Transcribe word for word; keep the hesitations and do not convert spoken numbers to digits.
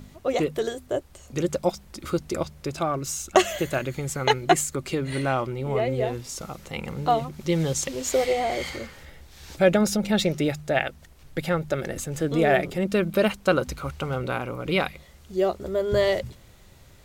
Och jättelitet. Det, det är lite sjuttio-åttio-tals-aktigt där. Det finns en diskokula och neonljus och allting. Men det, ja. det är mysigt. Det är så det är. För de som kanske inte är jättebekanta med dig sedan tidigare, mm. kan inte berätta lite kort om vem det är och vad det är? Ja, men